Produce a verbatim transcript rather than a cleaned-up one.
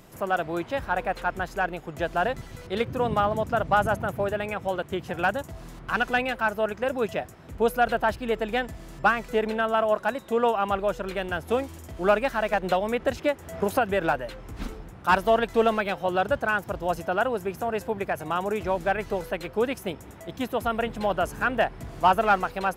Masalalari bo'yicha harakat qatnashchilarining hujjatlari elektron ma'lumotlar bazasidan foydalangan holda tekshiriladi. Aniqlangan qarzdorliklar bo'yicha postlarda tashkil etilgan bank terminallari orqali to'lov amalga oshirilgandan so'ng ularga harakatni davom ettirishga ruxsat beriladi. Qarzdorlik to'lanmagan hollarda transport vositalari O'zbekiston Respublikasi Ma'muriy javobgarlik to'g'risidagi kodeksning ikki yuz to'qson birinchi moddasi hamda Vazirlar Mahkamasi